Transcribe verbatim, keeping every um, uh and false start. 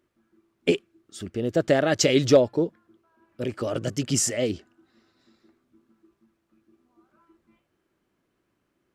E sul pianeta Terra c'è il gioco Ricordati chi sei.